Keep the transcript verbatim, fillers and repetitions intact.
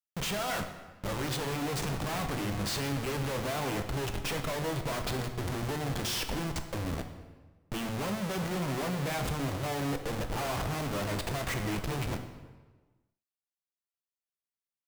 Sharp, a recently listed property in the San Gabriel Valley, appears to check all those boxes if you're willing to squint a little. The one-bedroom, one-bathroom home in the Alhambra has captured the attention